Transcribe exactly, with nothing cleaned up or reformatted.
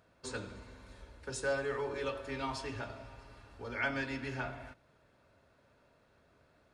وسلم، فسارعوا إلى اقتناصها والعمل بها.